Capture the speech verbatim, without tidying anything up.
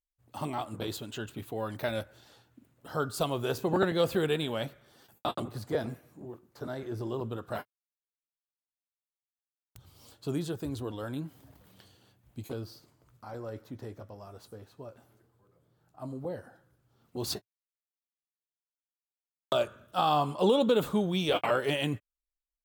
hung out in Basement Church before and kind of heard some of this, but we're going to go through it anyway, um, because again, we're, tonight is a little bit of practice. So these are things we're learning, because I like to take up a lot of space. What? I'm aware. We'll see. But um, a little bit of who we are, and